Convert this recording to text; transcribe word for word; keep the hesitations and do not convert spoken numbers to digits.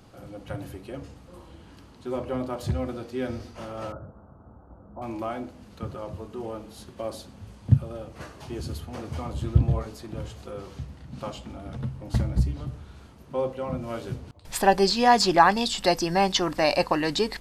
në planifikim. Gjitha planet hapësinore do të jenë online, do të uploadohen sipas edhe pjesës fundit të planit zhvillimor i cili është tash në funksion e sipër, po edhe planet në vazhdim. Strategjia Gjilani, qytet i mençur dhe ekologjik,